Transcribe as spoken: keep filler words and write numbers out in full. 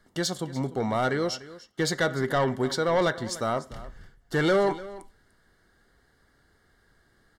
και σε αυτό που μου είπε ο Μάριος και σε κάτι δικά μου που ήξερα, όλα κλειστά. Και λέω,